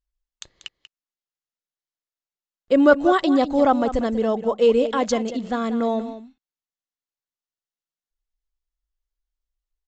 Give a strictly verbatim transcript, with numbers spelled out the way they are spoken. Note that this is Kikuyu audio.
Imwe kwa inya kura maita na mirongo iri anja ni ithano.